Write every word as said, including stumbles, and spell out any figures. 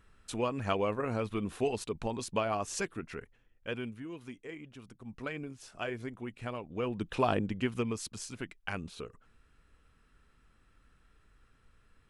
This one, however, has been forced upon us by our secretary, and in view of the age of the complainants, I think we cannot well decline to give them a specific answer.